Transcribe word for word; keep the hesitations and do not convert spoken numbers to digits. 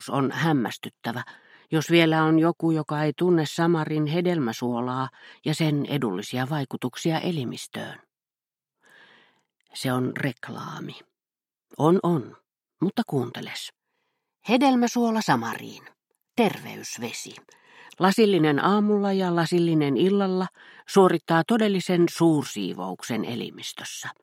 on hämmästyttävä, jos vielä on joku, joka ei tunne samarin hedelmäsuolaa ja sen edullisia vaikutuksia elimistöön. Se on reklaami. On, on, mutta kuunteles. Hedelmäsuola Samariin. Terveysvesi. Lasillinen aamulla ja lasillinen illalla suorittaa todellisen suursiivouksen elimistössä.